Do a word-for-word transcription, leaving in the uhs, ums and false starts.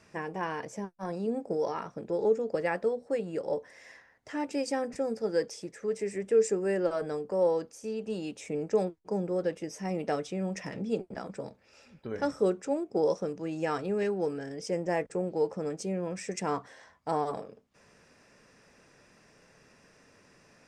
加拿大、像英国啊，很多欧洲国家都会有。它这项政策的提出，其实就是为了能够激励群众更多的去参与到金融产品当中。它对，和中国很不一样，因为我们现在中国可能金融市场，呃，